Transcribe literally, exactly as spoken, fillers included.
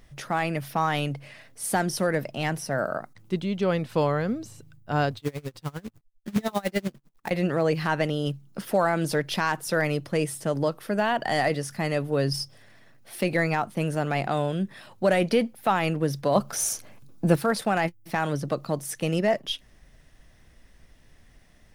trying to find some sort of answer. Did you join forums uh, during the time? No, I didn't. I didn't really have any forums or chats or any place to look for that. I just kind of was figuring out things on my own. What I did find was books. The first one I found was a book called Skinny Bitch.